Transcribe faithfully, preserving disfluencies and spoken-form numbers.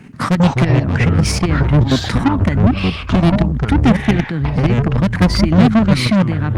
chroniqueur initié à plus de trente années. Il est donc tout à fait autorisé pour retracer l'évolution des rapports